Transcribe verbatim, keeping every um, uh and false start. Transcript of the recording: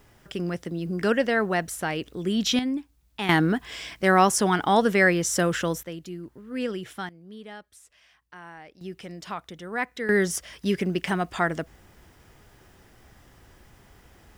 Working with them, you can go to their website, Legion M. They're also on all the various socials. They do really fun meetups. Uh, you can talk to directors. You can become a part of the